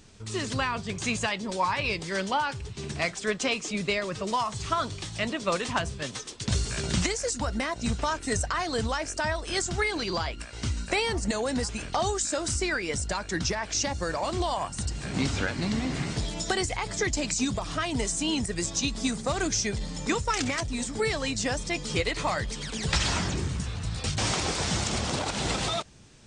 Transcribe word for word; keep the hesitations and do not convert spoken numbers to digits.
This is lounging seaside in Hawaii, and you're in luck. Extra takes you there with the lost hunk and devoted husband. This is what Matthew Fox's island lifestyle is really like. Fans know him as the oh-so-serious Doctor Jack Shepherd on Lost. Are you threatening me? But as Extra takes you behind the scenes of his G Q photo shoot, you'll find Matthew's really just a kid at heart.